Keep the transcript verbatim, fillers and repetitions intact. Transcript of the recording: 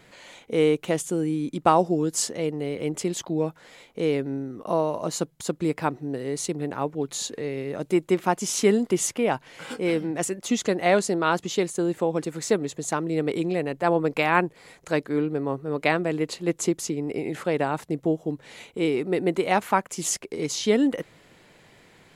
øh, kastet i, i baghovedet af en, af en tilskuer, øh, og, og så, så bliver kampen øh, simpelthen afbrudt. Øh, og det, det er faktisk sjældent, det sker. Øh, altså, Tyskland er jo sådan et meget specielt sted i forhold til, for eksempel hvis man sammenligner med England, at der må man gerne drikke øl, man må, man må gerne være lidt, lidt tipsy en, en fredag aften i Bochum. Øh, men, men det er faktisk øh, sjældent, at